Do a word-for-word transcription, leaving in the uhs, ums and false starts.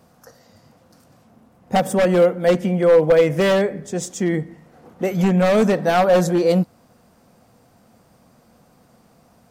Perhaps while you're making your way there, just to let you know that now as we enter